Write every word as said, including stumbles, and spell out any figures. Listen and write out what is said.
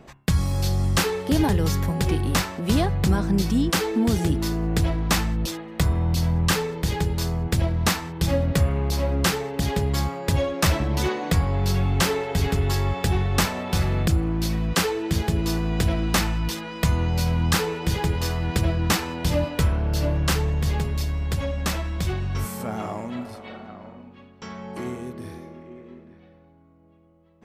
gemalos punkt de. Wir machen die Musik.